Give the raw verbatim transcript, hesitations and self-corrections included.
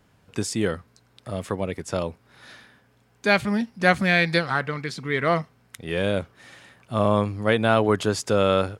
this year, uh, from what I could tell. Definitely. Definitely. I, I don't disagree at all. Yeah. Um, right now, we're just uh,